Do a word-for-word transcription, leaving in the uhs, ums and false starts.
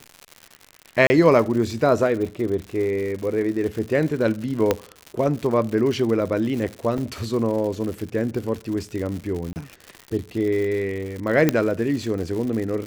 Eh, io ho la curiosità, sai perché? Perché vorrei vedere effettivamente dal vivo quanto va veloce quella pallina e quanto sono, sono effettivamente forti questi campioni. Perché magari dalla televisione, secondo me, non,